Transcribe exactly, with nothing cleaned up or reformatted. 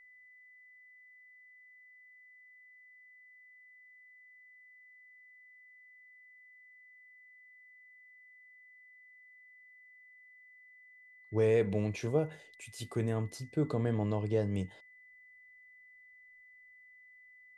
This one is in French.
Ouais, bon, tu vois, tu t'y connais un petit peu quand même en organes, mais